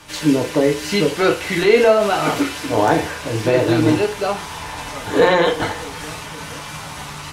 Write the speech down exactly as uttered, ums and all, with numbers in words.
Ça doit pas être si tu peux reculer là, mais... Ouais, deux minutes là.